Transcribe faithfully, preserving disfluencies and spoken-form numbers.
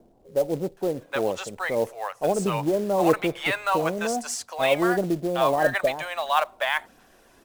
that will just bring that forth. Will just bring so forth. I want to so begin though, with, begin, this though with this disclaimer. Uh, we're going to be doing uh, a lot of back. Doing a lot of back